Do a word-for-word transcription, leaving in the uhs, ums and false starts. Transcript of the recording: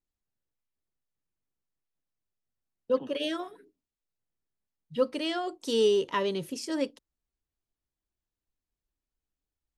Yo creo, yo creo que a beneficio de